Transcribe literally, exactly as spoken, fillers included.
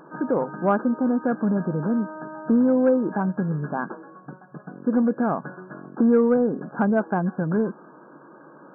수도 워싱턴에서 보내드리는 브이오에이 방송입니다. 지금부터 브이오에이 저녁 방송을